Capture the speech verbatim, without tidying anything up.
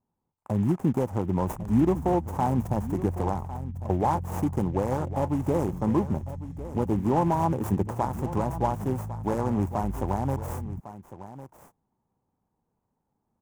And you can get her the most beautiful, time-tested gift around. A watch she can wear every day for movement. Whether your mom is into classic dress watches, rare and refined ceramics,